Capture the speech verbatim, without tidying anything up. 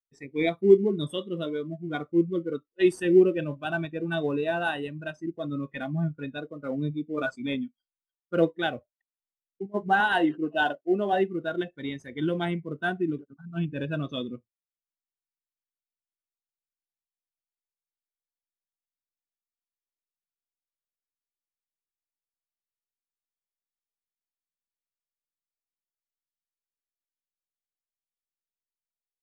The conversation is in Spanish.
se juega fútbol, nosotros sabemos jugar fútbol, pero estoy seguro que nos van a meter una goleada allá en Brasil cuando nos queramos enfrentar contra un equipo brasileño. Pero claro, uno va a disfrutar, uno va a disfrutar la experiencia, que es lo más importante y lo que más nos interesa a nosotros.